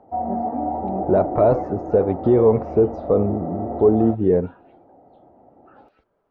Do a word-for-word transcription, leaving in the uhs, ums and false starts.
La Paz ist der Regierungssitz von Bolivien.